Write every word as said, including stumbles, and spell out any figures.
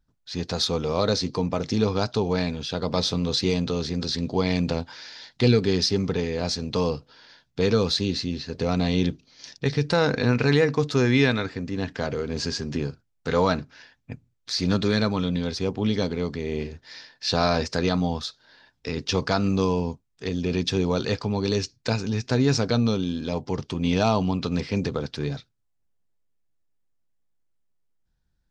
si estás solo. Ahora si compartís los gastos, bueno, ya capaz son doscientos doscientos cincuenta que es lo que siempre hacen todos. Pero sí, sí, se te van a ir. Es que está, en realidad el costo de vida en Argentina es caro en ese sentido. Pero bueno, eh, si no tuviéramos la universidad pública, creo que ya estaríamos eh, chocando el derecho de igual. Es como que le, estás, le estaría sacando el- la oportunidad a un montón de gente para estudiar.